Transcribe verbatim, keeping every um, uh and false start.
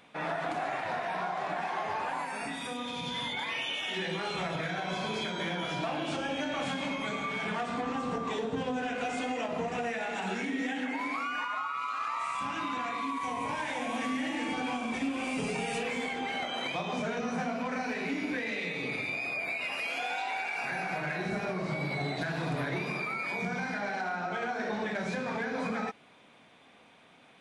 Y demás para pegar sus candidatos. Vamos a ver qué pasa con las demás porras, porque yo puedo ver acá solo la porra de Ana Lilia, Sandra y Tofaya. Muy bien, están contigo. Vamos a ver más a la porra de Lipe. Bueno, por ahí están los muchachos por ahí. Vamos a ver la carrera de comunicación apoyando su candidato.